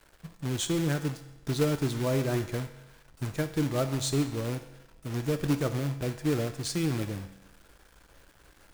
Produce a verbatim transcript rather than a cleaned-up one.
They would soon have deserted his wide anchor, and Captain Blood received word that the Deputy Governor begged to be allowed to see him again.